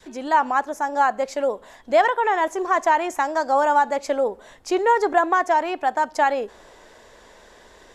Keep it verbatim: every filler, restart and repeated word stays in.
జిల్లా మాతృ సంఘ అధ్యక్షులు దేవరకొండ నరసింహాచారి, సంఘ గౌరవాధ్యక్షులు చిన్నోజు బ్రహ్మచారి, ప్రతాప్చారి